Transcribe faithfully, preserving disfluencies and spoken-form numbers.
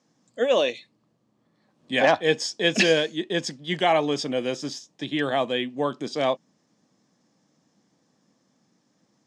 Really? Yeah, yeah. it's it's a it's you got to listen to this, this to hear how they work this out.